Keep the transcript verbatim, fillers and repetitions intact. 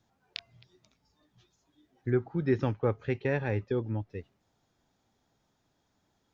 Le coût des emplois précaires a été augmenté.